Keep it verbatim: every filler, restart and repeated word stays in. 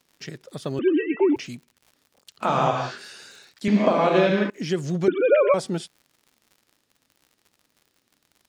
a samozřejmě i končí. A tím pádem, že vůbec smysl